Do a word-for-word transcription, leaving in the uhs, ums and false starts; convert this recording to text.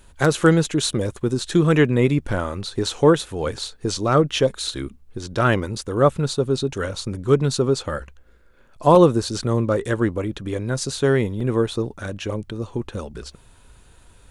As for Mister Smith, with his two hundred and eighty pounds, his hoarse voice, his loud check suit, his diamonds, the roughness of his address, and the goodness of his heart, all of this is known by everybody to be a necessary and universal adjunct of the hotel business.